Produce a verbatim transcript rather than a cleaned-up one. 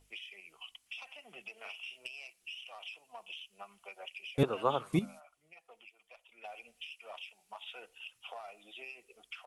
bir şey yoktu. Çətin dedilər ki, niyə üstü açılmadı üstündən bu qədər keçir? Zahir bir ümumiyyətlə bu cür qətillərin üstü açılması faizi